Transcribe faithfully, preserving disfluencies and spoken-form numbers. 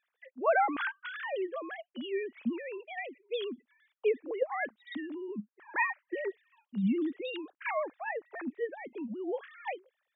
What are my eyes or my ears hearing? And I think if we are to practice using our five senses, I think we will hide